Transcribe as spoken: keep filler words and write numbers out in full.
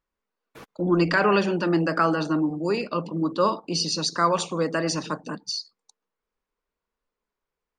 Comunicar-ho a l'Ajuntament de Caldes de Montbui, al promotor i, si s'escau, als propietaris afectats.